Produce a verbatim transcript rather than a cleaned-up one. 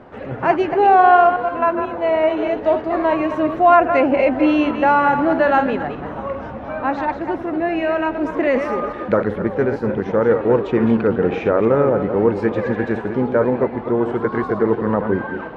Adică la mine e tot una, eu sunt foarte happy, dar nu de la mine. Așa că totul meu e ăla cu stresul. Dacă subiectele sunt ușoare, orice mică greșeală, adică ori zece cincisprezece scutin, te aruncă cu două sute trei sute de locuri înapoi.